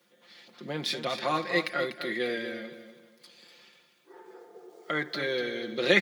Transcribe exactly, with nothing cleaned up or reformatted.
Mensen, dat haal ik uit de, uit de bericht.